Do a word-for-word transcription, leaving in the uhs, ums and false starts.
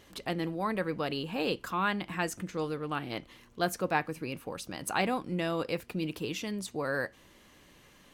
and then warned everybody, hey, Khan has control of the Reliant. Let's go back with reinforcements. I don't know if communications were